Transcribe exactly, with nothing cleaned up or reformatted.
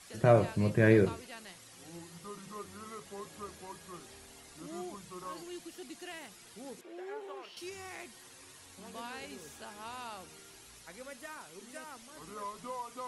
Sao? ¿Cómo te ha ido? कुछ तो दिख रहा है। ओह शिट भाई साहब, आगे मत जा, रुक जा मत।